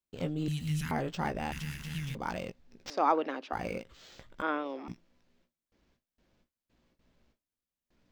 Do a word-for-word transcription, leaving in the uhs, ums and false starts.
immediate desire to try that about it. So I would not try it. Um,